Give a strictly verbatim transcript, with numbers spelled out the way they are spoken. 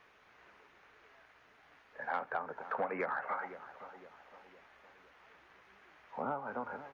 And out down to the twenty-yard line. Well, I don't have